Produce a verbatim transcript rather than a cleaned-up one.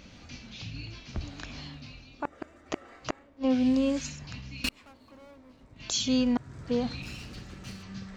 вниз, чи на